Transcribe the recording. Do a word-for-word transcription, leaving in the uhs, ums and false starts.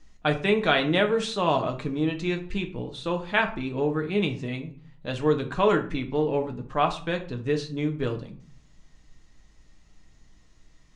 I think I never saw a community of people so happy over anything as were the colored people over the prospect of this new building.